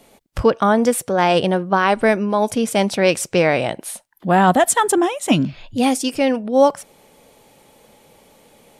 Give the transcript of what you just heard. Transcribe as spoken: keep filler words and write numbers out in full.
put on display in a vibrant multi-sensory experience. Wow, that sounds amazing. Yes, you can walk